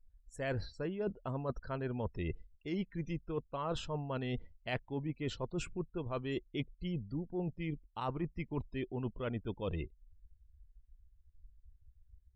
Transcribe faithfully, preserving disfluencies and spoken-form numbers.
Sir Syed Ahmad খানের মতে, এই কৃতিত্ব তাঁর সম্মানে এক কবিকে স্বতঃস্ফূর্তভাবে একটি দুপংক্তির আবৃত্তি করতে অনুপ্রাণিত করে।